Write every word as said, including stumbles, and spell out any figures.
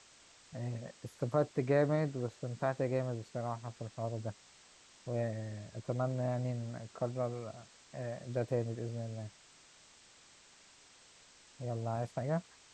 آه، استفدت جامد واستمتعت جامد الصراحة في الحوار ده، وأتمنى يعني إن أكرر آه، ده تاني بإذن الله. يلا، عايز حاجة؟